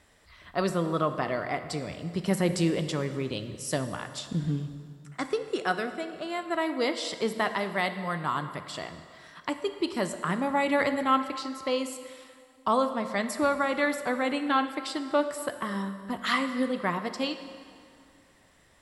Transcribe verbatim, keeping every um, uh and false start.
I was a little better at doing because I do enjoy reading so much. Mm-hmm. I think the other thing, Anne, that I wish is that I read more nonfiction. I think because I'm a writer in the nonfiction space, all of my friends who are writers are writing nonfiction books, uh, but I really gravitate